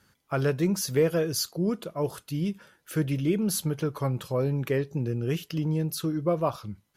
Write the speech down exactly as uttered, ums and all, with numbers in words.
Allerdings wäre es gut, auch die für die Lebensmittelkontrollen geltenden Richtlinien zu überwachen.